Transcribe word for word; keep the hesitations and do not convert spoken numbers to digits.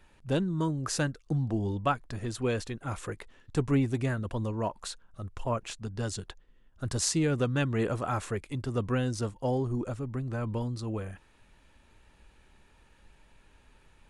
Then Mung sent Umbul back to his waste in Afric to breathe again upon the rocks and parch the desert, and to sear the memory of Afric into the brains of all who ever bring their bones away.